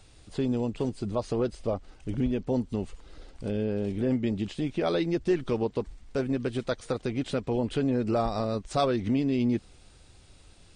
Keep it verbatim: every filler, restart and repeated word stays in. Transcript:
łączący dwa sołectwa w gminie Pątnów, Glębień, Dzieczniki, ale i nie tylko, bo to pewnie będzie tak strategiczne połączenie dla całej gminy i nie